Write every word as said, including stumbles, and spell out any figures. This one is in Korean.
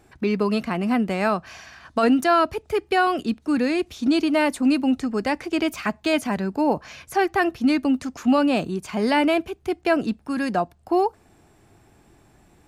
밀봉이 가능한데요. 먼저 페트병 입구를 비닐이나 종이봉투보다 크기를 작게 자르고 설탕 비닐봉투 구멍에 이 잘라낸 페트병 입구를 넣고